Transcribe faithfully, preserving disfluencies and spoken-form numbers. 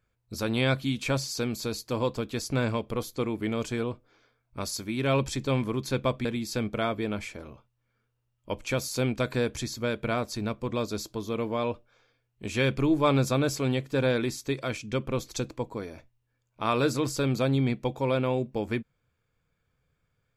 Za nějaký čas jsem se z tohoto těsného prostoru vynořil a svíral přitom v ruce papír, který jsem právě našel. Občas jsem také při své práci na podlaze spozoroval, že průvan zanesl některé listy až do prostřed pokoje a lezl jsem za nimi po kolenou po vyb...